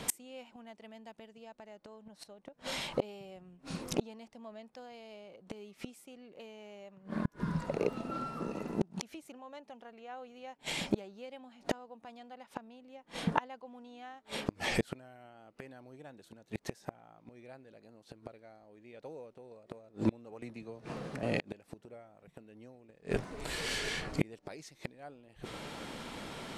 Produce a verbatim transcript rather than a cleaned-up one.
Sí es una tremenda pérdida para todos nosotros eh, y en este momento de, de difícil eh, difícil momento en realidad hoy día y ayer hemos estado acompañando a la familia, a la comunidad. Es una pena muy grande, es una tristeza muy grande la que nos embarga hoy día todo, todo, todo el mundo político eh, de la futura región de Ñuble eh, y del país en general.